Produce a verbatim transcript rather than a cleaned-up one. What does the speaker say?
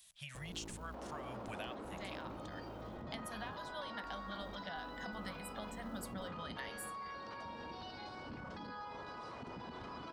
He reached for a probe without thinking. Day after. And so that was really a little, like a couple days built in was really, really nice.